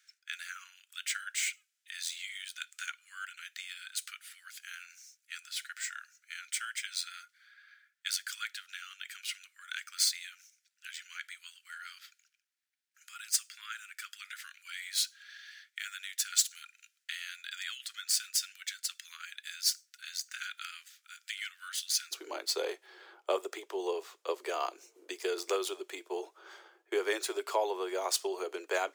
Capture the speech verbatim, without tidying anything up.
and how the church is used, that that word and idea is put forth in in the scripture. And church is a is a collective noun that comes from the word ecclesia, as you might be well aware of. But it's applied in a couple of different ways in the New Testament, and the ultimate sense in which it's applied is is that of the universal sense, we might say, of the people of, of God, because those are the people who have answered the call of the gospel, who have been baptized